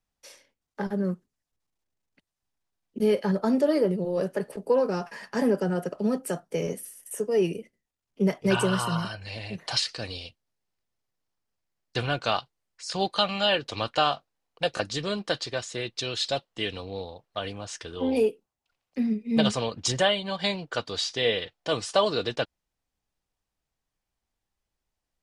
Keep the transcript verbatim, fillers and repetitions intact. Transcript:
あの、で、あの、アンドロイドにもやっぱり心があるのかなとか思っちゃって、すごいな泣いちゃいましたね。ああね、確かに。でもなんか、そう考えるとまた、なんか自分たちが成長したっていうのもありますけど、はい。うんなんかそうん。の時代の変化として、多分スターウォーズが出た